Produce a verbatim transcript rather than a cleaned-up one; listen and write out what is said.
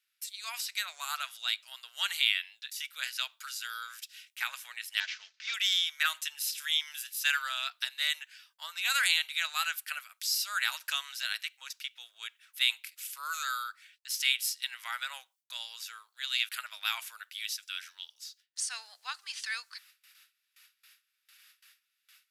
You also get a lot of, like, on the one hand, CEQA has helped preserve California's natural beauty, mountains, streams, et cetera. And then, on the other hand, you get a lot of kind of absurd outcomes that I think most people would think further the state's environmental goals or really kind of allow for an abuse of those rules. So, walk me through